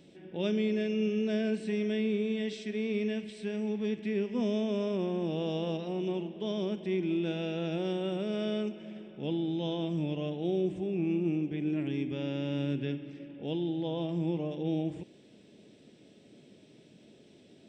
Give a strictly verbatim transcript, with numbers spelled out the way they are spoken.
ومن الناس من يشري نفسه ابتغاء مرضات الله والله رؤوف بالعباد والله رؤوف